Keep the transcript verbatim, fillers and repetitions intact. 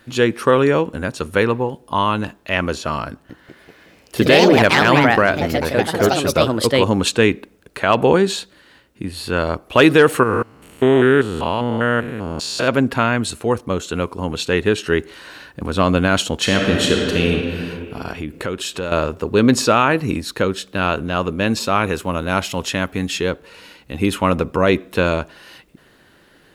J. Trolio, and that's available on Amazon. Today, Today we, we have, have Alan Bratton, the head coach of the Oklahoma State Cowboys. He's uh, played there for seven times, the fourth most in Oklahoma State history, and was on the national championship team. Uh, he coached uh, the women's side. He's coached uh, now the men's side, has won a national championship, and he's one of the bright uh,